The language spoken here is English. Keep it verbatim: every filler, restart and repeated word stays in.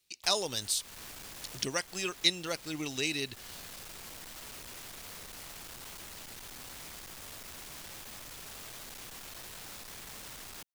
elements directly or indirectly related